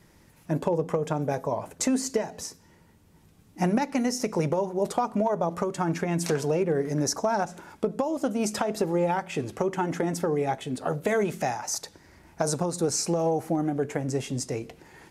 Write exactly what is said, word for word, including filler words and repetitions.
and pull the proton back off. Two steps. And mechanistically, both, we'll talk more about proton transfers later in this class, but both of these types of reactions, proton transfer reactions, are very fast, as opposed to a slow four-member transition state.